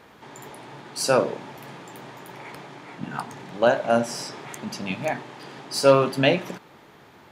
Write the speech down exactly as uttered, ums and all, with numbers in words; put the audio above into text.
So now let us continue here. So to make the